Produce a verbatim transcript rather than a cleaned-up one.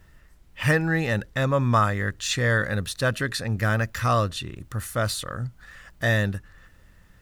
Henry and Emma Meyer, chair in obstetrics and gynecology, professor, and